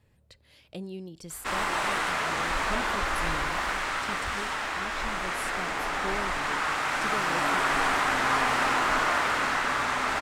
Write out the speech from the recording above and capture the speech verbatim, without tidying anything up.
And you need to step out of your comfort zone to take actionable steps forward to the life you want.